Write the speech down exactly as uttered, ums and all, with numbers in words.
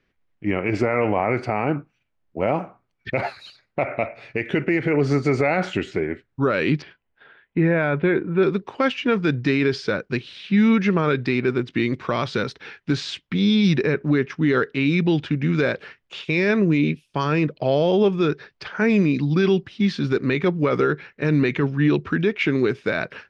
You know, is that a lot of time? Well, it could be if it was a disaster, Steve. Right. Yeah, the, the the question of the data set, the huge amount of data that's being processed, the speed at which we are able to do that. Can we find all of the tiny little pieces that make up weather and make a real prediction with that?